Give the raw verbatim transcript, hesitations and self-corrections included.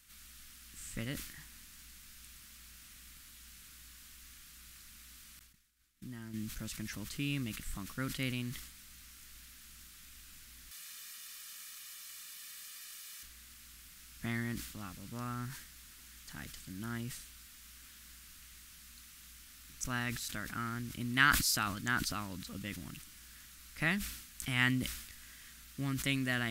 fit it. And then press Control T, make it funk rotating. Parent, blah blah blah. Tied to the knife. Flag, start on, and not solid. Not solid's a big one. Okay? And one thing that I